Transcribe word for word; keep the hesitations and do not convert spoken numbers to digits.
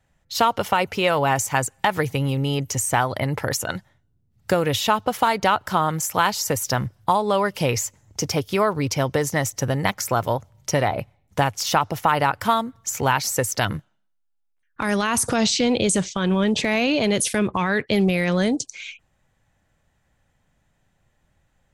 Shopify P O S has everything you need to sell in person. Go to shopify.com slash system, all lowercase, to take your retail business to the next level today. That's shopify.com slash system. Our last question is a fun one, Trey, and it's from Art in Maryland.